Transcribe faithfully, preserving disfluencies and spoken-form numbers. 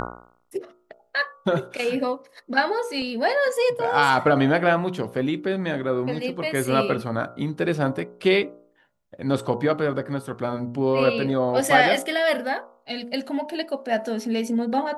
Que dijo, vamos y bueno, sí, todos. Ah, pero a mí me agrada mucho. Felipe me agradó mucho Felipe, porque es una sí. persona interesante que nos copió a pesar de que nuestro plan pudo haber Sí, tenido o sea, fallas. es que la verdad, él, él como que le copia a todos y le decimos, vamos a